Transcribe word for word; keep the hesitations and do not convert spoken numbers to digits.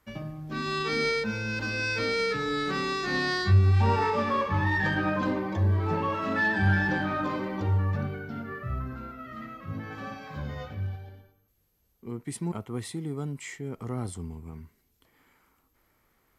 Письмо от Василия Ивановича Разумова.